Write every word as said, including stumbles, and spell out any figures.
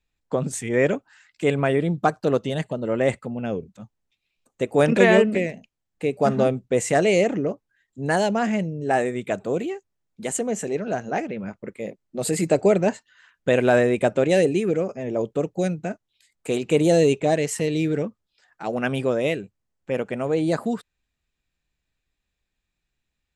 considero que el mayor impacto lo tienes cuando lo lees como un adulto. Te cuento Realmente. yo que, que cuando Ajá. empecé a leerlo, nada más en la dedicatoria, ya se me salieron las lágrimas, porque no sé si te acuerdas, pero la dedicatoria del libro, el autor cuenta que él quería dedicar ese libro a un amigo de él, pero que no veía justo